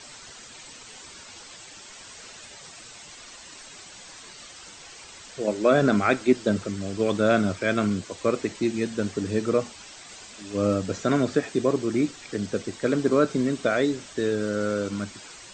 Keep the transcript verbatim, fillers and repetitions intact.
والله أنا معاك جدا في الموضوع ده. أنا فعلا فكرت كتير جدا في الهجرة، وبس أنا نصيحتي برضو ليك، أنت بتتكلم دلوقتي إن أنت عايز ت- ما